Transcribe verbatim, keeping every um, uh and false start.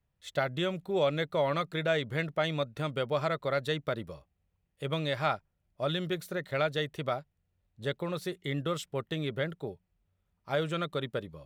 ଷ୍ଟାଡିୟମକୁ ଅନେକ ଅଣ-କ୍ରୀଡା ଇଭେଣ୍ଟ ପାଇଁ ମଧ୍ୟ ବ୍ୟବହାର କରାଯାଇପାରିବ ଏବଂ ଏହା ଅଲିମ୍ପିକ୍ସରେ ଖେଳାଯାଇଥିବା ଯେକୌଣସି ଇନଡୋର୍ ସ୍ପୋର୍ଟିଂ ଇଭେଣ୍ଟକୁ ଆୟୋଜନ କରିପାରିବ ।